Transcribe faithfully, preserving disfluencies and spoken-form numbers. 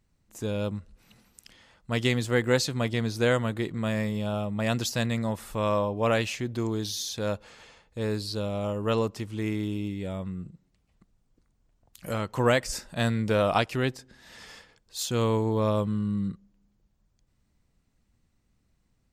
um, my game is very aggressive. My game is there. My my uh, my understanding of uh, what I should do is uh, is uh, relatively um, uh, correct and uh, accurate. So um,